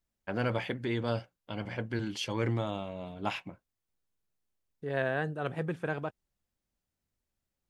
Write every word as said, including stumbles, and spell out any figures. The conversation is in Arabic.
يعني انا بحب ايه بقى، انا بحب الشاورما لحمه. يا انت، انا بحب الفراخ بقى.